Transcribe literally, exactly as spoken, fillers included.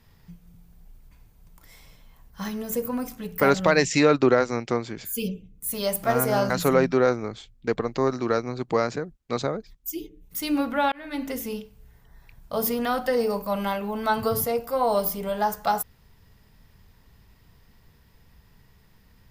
Ay, no sé cómo Pero es explicarlo. parecido al durazno entonces. Sí, sí, es parecido Ah, al solo hay durazno. duraznos. De pronto el durazno se puede hacer, ¿no sabes? Sí, sí, muy probablemente sí. O si no, te digo, con algún mango seco o ciruelas pasas.